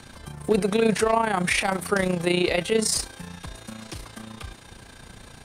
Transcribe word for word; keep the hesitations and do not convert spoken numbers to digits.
With the glue dry, I'm chamfering the edges.